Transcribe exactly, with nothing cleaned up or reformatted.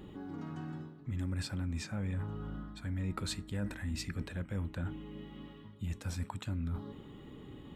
Mi nombre es Alan Di Savia, soy médico psiquiatra y psicoterapeuta, y estás escuchando